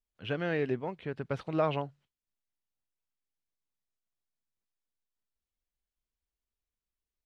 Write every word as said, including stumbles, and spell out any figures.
Jamais les banques te passeront de l'argent.